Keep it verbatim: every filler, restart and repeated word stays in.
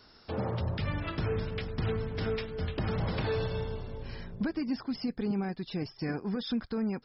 В этой дискуссии принимают участие в Вашингтоне